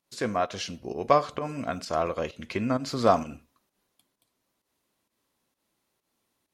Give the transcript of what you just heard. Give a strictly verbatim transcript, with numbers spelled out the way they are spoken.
systematischen Beobachtungen an zahlreichen Kindern zusammen.